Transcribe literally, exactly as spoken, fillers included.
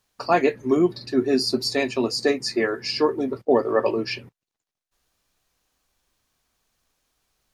Claggett moved to his substantial estates here shortly before the Revolution.